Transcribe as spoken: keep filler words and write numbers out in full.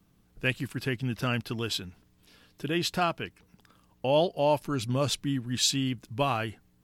Thank you for taking the time to listen. Today's topic, all offers must be received by